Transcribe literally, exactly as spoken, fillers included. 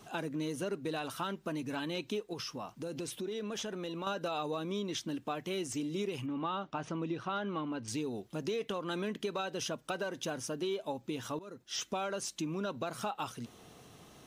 ارګنایزر بلال خان په نگرانۍ کې وشوه. د دستوري مشر ملما د عوامي نېشنل پارټي ضلعي رهنما قاسم علي خان محمدزی و. په دې ټورنمنت کې بعد شب قدر چارصدي او پیښور شپاړس ټیمونه برخه اخلي.